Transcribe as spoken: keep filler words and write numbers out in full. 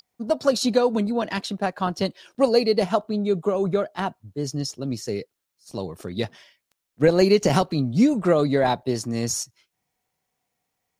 the place you go when you want action-packed content related to helping you grow your app business. Let me say it slower for you. Related to helping you grow your app business